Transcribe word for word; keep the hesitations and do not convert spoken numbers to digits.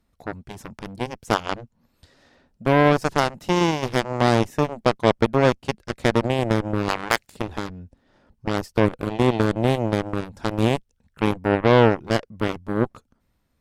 คมปีสองพันยี่สิบสามโดยสถานที่แห่งใหม่ซึ่งประกอบไปด้วย Kids Academy ในเมืองแมคคิลแฮม Milestone Early Learning ในเมืองทานิส Greenboro และ Braybrook